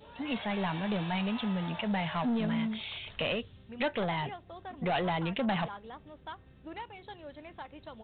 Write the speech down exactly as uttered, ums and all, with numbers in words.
Những cái sai lầm nó đều mang đến cho mình những cái bài học yeah. mà kể rất là gọi là những cái bài học